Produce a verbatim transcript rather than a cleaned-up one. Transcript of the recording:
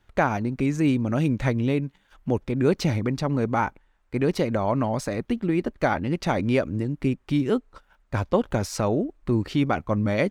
cả những cái gì mà nó hình thành lên một cái đứa trẻ bên trong người bạn. Cái đứa trẻ đó nó sẽ tích lũy tất cả những cái trải nghiệm, những cái ký ức, cả tốt cả xấu, từ khi bạn còn bé